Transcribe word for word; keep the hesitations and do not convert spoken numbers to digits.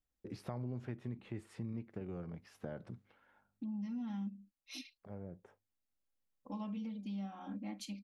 İstanbul'un fethini kesinlikle görmek isterdim. Değil mi? Evet. Olabilirdi ya gerçekten.